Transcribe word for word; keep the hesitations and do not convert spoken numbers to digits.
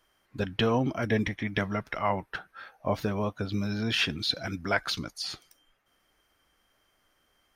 The Dome identity developed out of their work as musicians and blacksmiths.